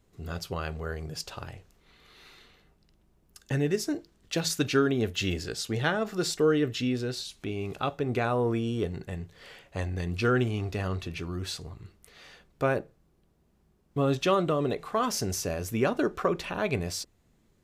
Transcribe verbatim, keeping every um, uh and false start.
And that's why I'm wearing this tie. And it isn't just the journey of Jesus. We have the story of Jesus being up in Galilee and, and, and then journeying down to Jerusalem. But, well, as John Dominic Crossan says, the other protagonists